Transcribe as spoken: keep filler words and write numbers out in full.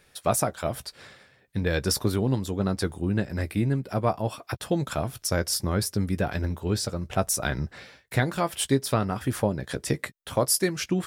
Wasserkraft. In der Diskussion um sogenannte grüne Energie nimmt aber auch Atomkraft seit neuestem wieder einen größeren Platz ein. Kernkraft steht zwar nach wie vor in der Kritik, trotzdem stuft